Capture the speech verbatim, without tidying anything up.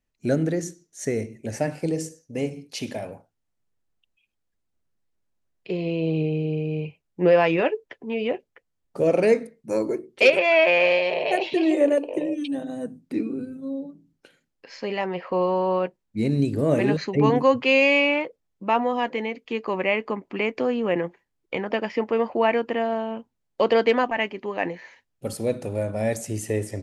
Londres, C. Los Ángeles, D. Chicago. Eh, Nueva York, New York. Correcto, conchita. Ganaste, me ganaste, ¡Eh! me ganaste, weón. Soy la mejor. Bien, Bueno, Nicole. Ahí- supongo que vamos a tener que cobrar el completo y bueno, en otra ocasión podemos jugar otra, otro tema para que tú ganes. Por supuesto, para, para ver si se, se